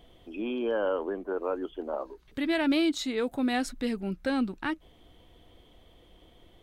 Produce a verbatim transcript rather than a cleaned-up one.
Bom dia, Winter Rádio Sinalo. Primeiramente, eu começo perguntando a